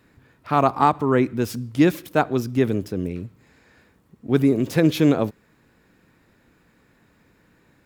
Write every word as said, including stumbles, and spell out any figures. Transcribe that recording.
how to operate this gift that was given to me with the intention of